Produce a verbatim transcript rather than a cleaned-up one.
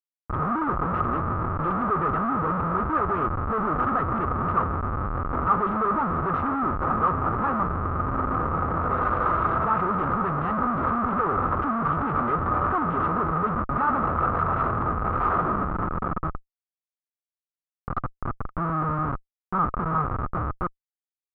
也意味着杨立文成为第二位落入失败区的选手。他会因为忘词的失误感到淘汰吗？压轴演出的年终女生最后这一集对决，到底谁会成为赢家呢？